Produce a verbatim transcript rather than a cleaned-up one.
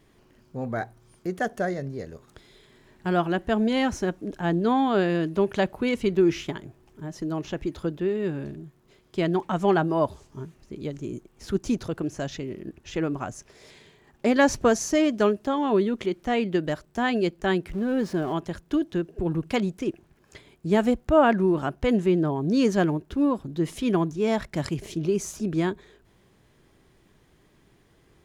Bon, bah, et ta taille, Annie, alors? Alors, la première, c'est un nom, euh, donc la couef et deux chiens. Hein, c'est dans le chapitre deux, euh, qui est un nom avant la mort. Hein. Il y a des sous-titres comme ça chez, chez le Bras. Elle a se passé dans le temps où il y a que les tailles de Bertagne et Taille-Kneuse en terre toute pour la qualité. Il n'y avait pas à Lourdes, à Penvenant, ni les alentours, de filandières carré filé si bien